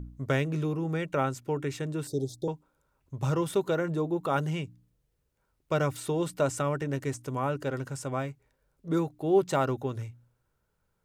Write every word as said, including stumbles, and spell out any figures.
बेंगलुरु में ट्रांसपोर्टेशन जो सिरिशितो भरोसो करण जोॻो कान्हे, पर अफ़सोसु त असां वटि इन खे इस्तेमालु करण खां सवाइ ॿियो को चारो कोन्हे।